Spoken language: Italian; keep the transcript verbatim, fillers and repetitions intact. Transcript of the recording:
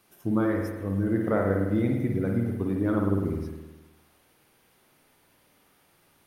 Fu maestro nel ritrarre ambienti della vita quotidiana borghese.